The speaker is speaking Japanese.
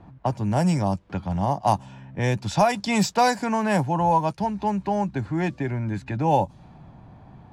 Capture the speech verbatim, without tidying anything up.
あと何があったかなあ、えっと、最近スタイフのね、フォロワーがトントントンって増えてるんですけど、